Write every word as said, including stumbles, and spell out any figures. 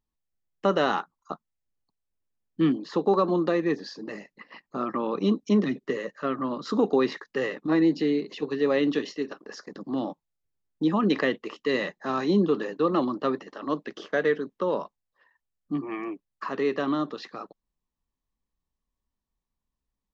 ただ、あうん、そこが問題でですね、あの、イン、インド行って、あの、すごく美味しくて、毎日食事はエンジョイしてたんですけども、日本に帰ってきて、あ、インドでどんなもの食べてたのって聞かれると、うん、カレーだなとしか